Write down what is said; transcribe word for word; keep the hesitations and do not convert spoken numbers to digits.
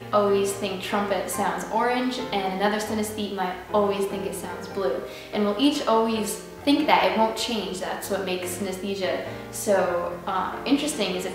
always think trumpet sounds orange, and another synesthete might always think it sounds blue. And we'll each always think that. It won't change. That's what makes synesthesia so uh, interesting, is it